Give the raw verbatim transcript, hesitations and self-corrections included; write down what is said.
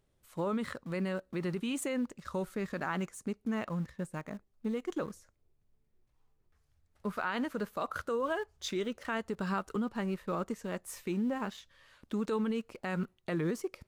Ich freue mich, wenn ihr wieder dabei seid. Ich hoffe, ihr könnt einiges mitnehmen und ich würde sagen, wir legen los. Auf einen der Faktoren, die Schwierigkeit, überhaupt unabhängige Fördersätze zu finden, hast du, Dominik, ähm, eine Lösung